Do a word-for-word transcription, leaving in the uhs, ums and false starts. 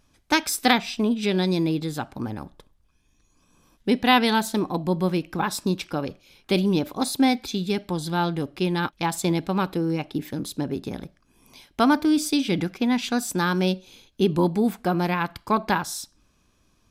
Tak strašný, že na ně nejde zapomenout. Vyprávěla jsem o Bobovi Kvasničkovi, který mě v osmé třídě pozval do kina. Já si nepamatuju, jaký film jsme viděli. Pamatuji si, že do kina šel s námi i Bobův kamarád Kotas.